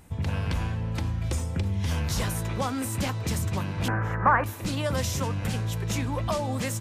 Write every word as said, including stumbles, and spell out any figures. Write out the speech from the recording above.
Just one step, just one inch might feel a short pinch, but you owe this